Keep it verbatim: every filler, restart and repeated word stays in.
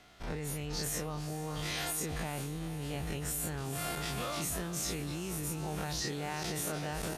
Apresente seu amor, seu carinho e atenção. Estamos felizes em compartilhar essa data